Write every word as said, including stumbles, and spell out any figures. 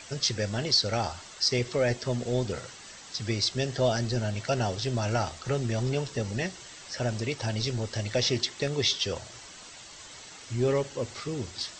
집에만 있어라. safer at home order. 집에 있으면 더 안전하니까 나오지 말라. 그런 명령 때문에 사람들이 다니지 못하니까 실직된 것이죠. Europe approves.